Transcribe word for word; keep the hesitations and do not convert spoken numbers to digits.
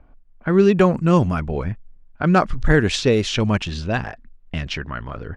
"I really don't know, my boy. I'm not prepared to say so much as that," answered my mother.